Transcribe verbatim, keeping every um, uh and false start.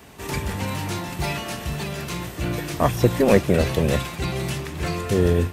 あ、そっちも駅になっとんね。へえ。